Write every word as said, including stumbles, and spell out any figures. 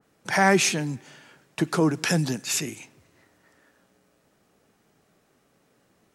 passion to codependency.